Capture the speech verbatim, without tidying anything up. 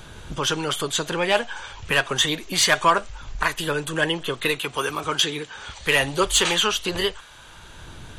posem-nos tots a treballar per aconseguir aquest acord pràcticament unànim que crec que podem aconseguir per en dotze mesos tindre